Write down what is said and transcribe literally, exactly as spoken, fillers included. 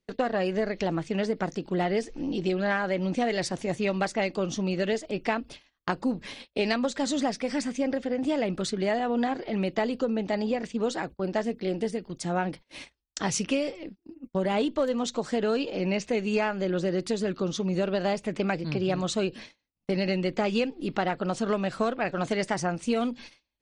a raíz de reclamaciones de particulares y de una denuncia de la Asociación Vasca de Consumidores E C A A C U B. En ambos casos, las quejas hacían referencia a la imposibilidad de abonar el metálico en ventanilla recibos a cuentas de clientes de Kutxabank. Así que por ahí podemos coger hoy, en este Día de los Derechos del Consumidor, ¿verdad?, este tema que uh-huh. queríamos hoy tener en detalle, y para conocerlo mejor, para conocer esta sanción,